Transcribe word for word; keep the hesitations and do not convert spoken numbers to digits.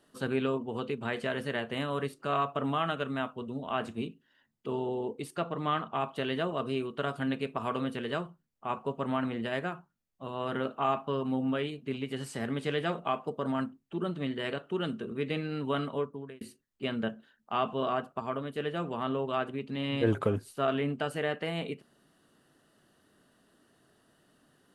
सभी लोग बहुत ही भाईचारे से रहते हैं। और इसका प्रमाण अगर मैं आपको दूं आज भी, तो इसका प्रमाण आप चले जाओ अभी उत्तराखंड के पहाड़ों में चले जाओ, आपको प्रमाण मिल जाएगा। और आप मुंबई दिल्ली जैसे शहर में चले जाओ, आपको प्रमाण तुरंत मिल जाएगा, तुरंत विद इन वन और टू डेज के अंदर। आप आज पहाड़ों में चले जाओ, वहाँ लोग आज भी इतने बिल्कुल। शालीनता से रहते हैं।